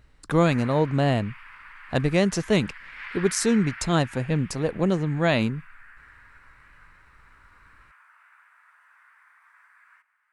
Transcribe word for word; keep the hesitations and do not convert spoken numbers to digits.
growing an old man, and began to think it would soon be time for him to let one of them reign.